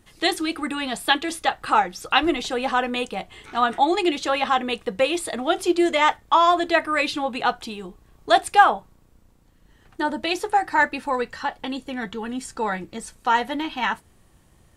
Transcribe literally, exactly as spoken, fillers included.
This week we're doing a center step card, so I'm going to show you how to make it. Now I'm only going to show you how to make the base, and once you do that, all the decoration will be up to you. Let's go! Now the base of our card before we cut anything or do any scoring is five and a half